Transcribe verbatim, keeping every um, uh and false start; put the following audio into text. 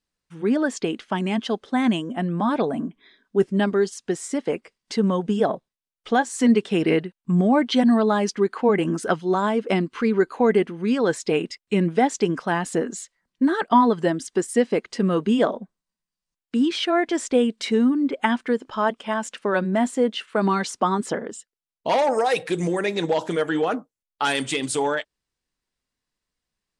real estate financial planning and modeling with numbers specific to Mobile, plus syndicated, more generalized recordings of live and pre-recorded real estate investing classes, not all of them specific to Mobile. Be sure to stay tuned after the podcast for a message from our sponsors. All right, good morning and welcome everyone. I am James Orr.